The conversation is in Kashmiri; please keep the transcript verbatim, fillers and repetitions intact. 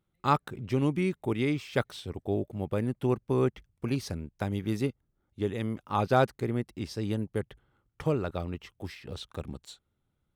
اکھ جنوٗبی کوریٲئی شخٕص رُکووُکھ مبینہ طور پٲٹھۍ پولیسَن تَمہِ وِزِ ییٚلہِ أمۍ آزاد کٔرمٕتۍ عیسٲئیَن پٮ۪ٹھ ٹھۄل لگاونٕچ کوٗشش ٲس کٔرمٕژ۔